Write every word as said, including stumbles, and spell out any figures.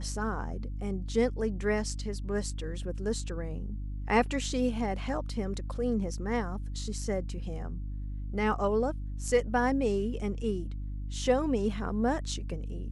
aside and gently dressed his blisters with Listerine. After she had helped him to clean his mouth, she said to him, "Now, Olaf, sit by me and eat. Show me how much you can eat."